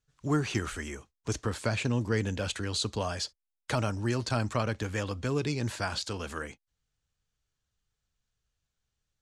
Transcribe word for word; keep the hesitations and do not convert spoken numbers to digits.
We're here for you with professional-grade industrial supplies. Count on real-time product availability and fast delivery.